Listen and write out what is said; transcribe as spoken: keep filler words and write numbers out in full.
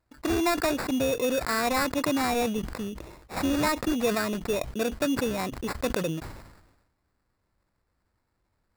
കത്രീന കൈഫിന്റെ ഒരു ആരാധകനായ വിക്കി ഷീല കി ജവാനിക്ക് നൃത്തം ചെയ്യാൻ ഇഷ്ടപ്പെടുന്നു.